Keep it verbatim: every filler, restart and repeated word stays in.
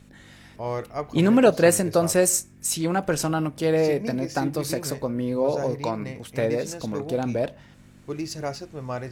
Y número tres, entonces, si una persona no quiere tener tanto sexo conmigo o con ustedes, como lo quieran ver,